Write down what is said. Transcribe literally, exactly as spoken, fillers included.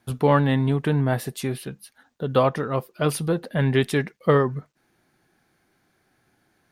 She was born in Newton, Massachusetts, the daughter of Elsbeth and Richard Erb.